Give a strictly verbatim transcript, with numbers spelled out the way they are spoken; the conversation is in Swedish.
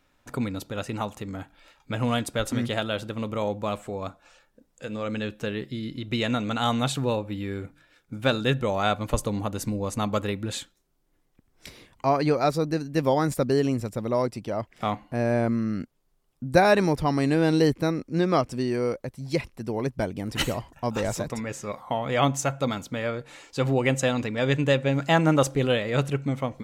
kom in och spela sin halvtimme. Men hon har inte spelat så mycket mm. heller, så det var nog bra att bara få några minuter i, i benen. Men annars var vi ju väldigt bra, även fast de hade små och snabba dribblers. Ja, jo, alltså det, det var en stabil insats överlag tycker jag. Ja. Um, däremot har man ju nu en liten, nu möter vi ju ett jättedåligt Belgien tycker jag, av det jag sett. De är så, ja, jag har inte sett dem ens, men jag, så jag vågar inte säga någonting. Men jag vet inte vem en enda spelare är, jag har tryckt mig framför